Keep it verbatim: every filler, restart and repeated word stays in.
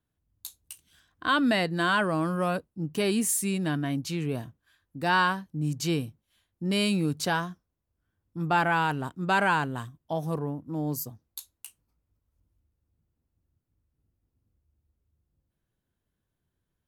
Ahmed na-arọ nrọ nke isi na Naịjirịa gaa Niger na-enyocha mbara ala ọhụrụ n'ụzọ.